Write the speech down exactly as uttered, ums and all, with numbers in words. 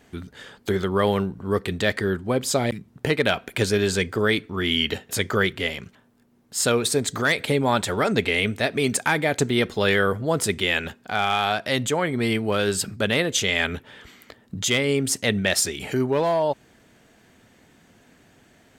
through the Rowan, Rook and Deckard website. Pick it up because it is a great read. It's a great game. So since Grant came on to run the game, that means I got to be a player once again. Uh, and joining me was Banana Chan, James, and Messi, who will all